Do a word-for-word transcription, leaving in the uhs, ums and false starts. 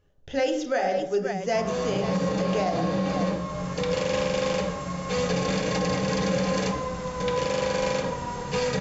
Place red with Z six again.